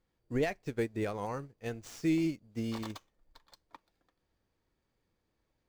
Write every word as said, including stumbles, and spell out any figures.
reactivate the alarm and see the